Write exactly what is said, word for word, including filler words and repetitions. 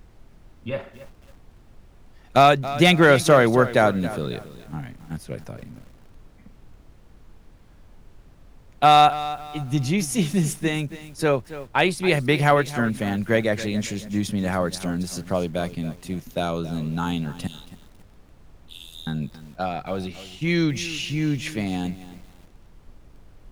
Yeah. yeah. Uh, Dan Guerrero, sorry, worked out in affiliate. All right, that's what I thought you meant. Uh, did you see this thing? So I used to be a big Howard Stern fan. Greg actually introduced me to Howard Stern. This is probably back in two thousand nine or ten. And uh, I was a huge, huge fan.